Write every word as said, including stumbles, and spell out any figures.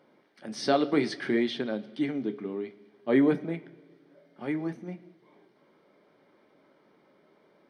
and celebrate His creation and give Him the glory. Are you with me? Are you with me?